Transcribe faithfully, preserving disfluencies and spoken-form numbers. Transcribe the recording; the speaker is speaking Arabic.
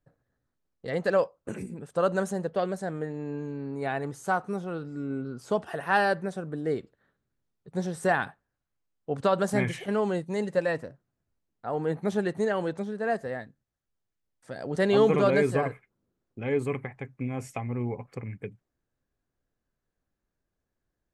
يعني انت لو افترضنا مثلا انت بتقعد مثلا من يعني من الساعه اتناشر الصبح لحد اتناشر بالليل، اتناشر ساعه، وبتقعد مثلا ماشي. تشحنه من اتنين ل تلاتة، او من اتناشر ل اتنين، او من اتناشر ل تلاتة يعني. ف... وتاني يوم قدر بتقعد لأي نفس ظرف، العدد. لأي ظرف احتجت إن أنا أستعمله أكتر من كده.